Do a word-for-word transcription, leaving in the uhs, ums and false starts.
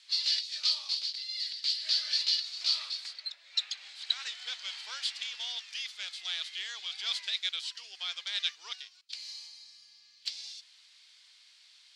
Scottie Pippen, first team all defense last year, was just taken to school by the Magic rookie.